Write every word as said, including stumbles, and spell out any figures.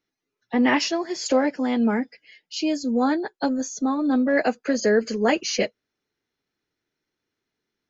A National Historic Landmark, she is one of a small number of preserved lightship.